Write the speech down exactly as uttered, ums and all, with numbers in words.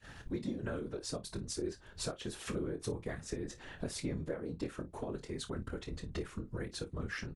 We do know that substances, such as fluids or gases, assume very different qualities when put into different rates of motion.